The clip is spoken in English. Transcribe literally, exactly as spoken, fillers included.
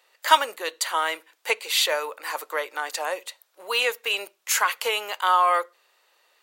Come in good time, pick a show and have a great night out. We have been tracking our